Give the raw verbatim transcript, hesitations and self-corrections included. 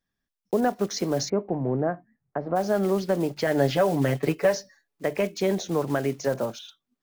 Una aproximació comuna es basa en l'ús de mitjanes geomètriques d'aquests gens normalitzadors.